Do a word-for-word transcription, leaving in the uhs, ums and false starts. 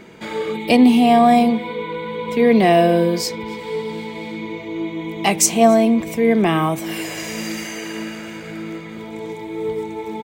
Inhaling through your nose, exhaling through your mouth.